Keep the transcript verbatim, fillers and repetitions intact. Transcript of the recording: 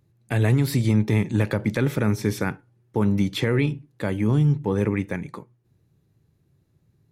Al año siguiente, la capital francesa, Pondicherry, cayó en poder británico.